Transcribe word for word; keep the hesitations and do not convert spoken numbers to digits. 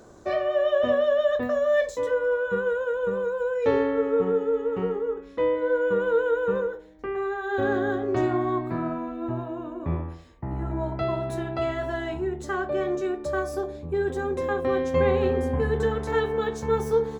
You don't have much brains, you don't have much muscle.